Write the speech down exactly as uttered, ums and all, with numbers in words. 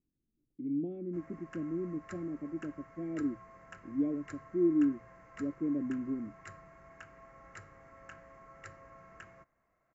Imani ni kitu cha muhimu sana katika safari ya wasafiri wa kwenda mbinguni.